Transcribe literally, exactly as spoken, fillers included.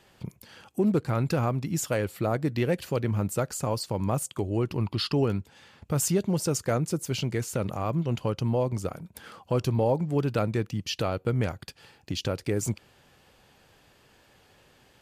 Unbekannte haben die Israel-Flagge direkt vor dem Hans-Sachs-Haus vom Mast geholt und gestohlen. Passiert muss das Ganze zwischen gestern Abend und heute Morgen sein. Heute Morgen wurde dann der Diebstahl bemerkt. Die Stadt Gelsenkirchen